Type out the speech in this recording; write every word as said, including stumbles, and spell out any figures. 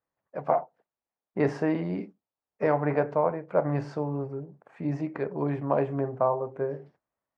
Epá, esse aí é obrigatório para a minha saúde física, hoje mais mental até.